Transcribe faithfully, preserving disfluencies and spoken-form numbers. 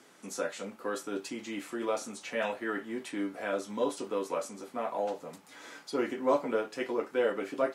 section. Of course, the T G Free Lessons channel here at YouTube has most of those lessons, if not all of them. So you're welcome to take a look there. But if you'd like